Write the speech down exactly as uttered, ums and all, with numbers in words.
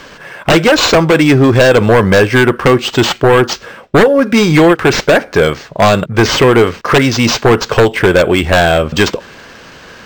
I guess somebody who had a more measured approach to sports, what would be your perspective on this sort of crazy sports culture that we have? Just